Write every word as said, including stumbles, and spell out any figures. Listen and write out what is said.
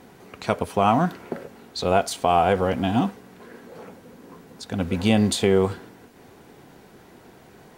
cup of flour. So that's five right now. It's going to begin to